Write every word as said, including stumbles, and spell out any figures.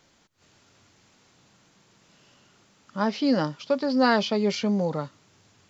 афина что ты знаешь о йошимура